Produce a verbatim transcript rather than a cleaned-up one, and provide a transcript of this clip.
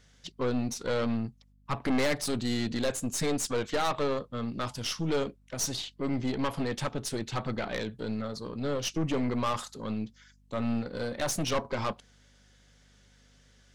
und ähm, habe gemerkt, so die, die letzten zehn, zwölf Jahre ähm, nach der Schule, dass ich irgendwie immer von Etappe zu Etappe geeilt bin. Also ne, Studium gemacht und dann äh, ersten Job gehabt.